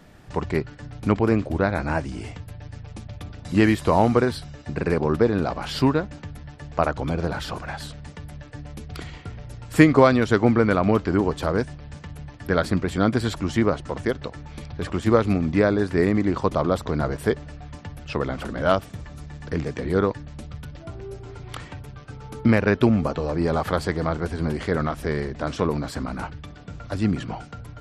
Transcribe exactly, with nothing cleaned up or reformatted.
porque no pueden curar a nadie. Y he visto a hombres revolver en la basura para comer de las sobras. Cinco años se cumplen de la muerte de Hugo Chávez, de las impresionantes exclusivas, por cierto, exclusivas mundiales de Emily J. Blasco en A B C, sobre la enfermedad, el deterioro. Me retumba todavía la frase que más veces me dijeron hace tan solo una semana, allí mismo,